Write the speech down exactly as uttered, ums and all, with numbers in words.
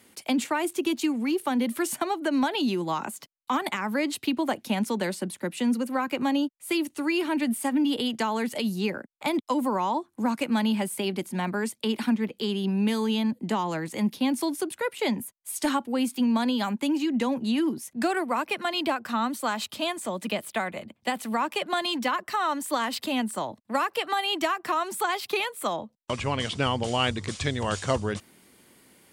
and tries to get you refunded for some of the money you lost. On average, people that cancel their subscriptions with Rocket Money save three hundred seventy-eight dollars a year. And overall, Rocket Money has saved its members eight hundred eighty million dollars in canceled subscriptions. Stop wasting money on things you don't use. Go to rocketmoney.com slash cancel to get started. That's rocketmoney.com slash cancel. rocketmoney.com slash cancel. Joining us now on the line to continue our coverage.